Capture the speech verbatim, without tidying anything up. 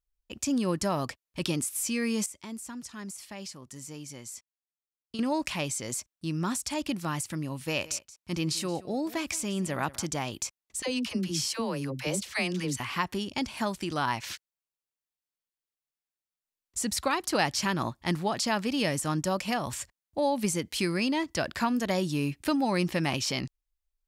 protecting your dog against serious and sometimes fatal diseases. In all cases, you must take advice from your vet and ensure all vaccines are up to date so you can be sure your best friend lives a happy and healthy life. Subscribe to our channel and watch our videos on dog health, or visit purina dot com dot a u for more information.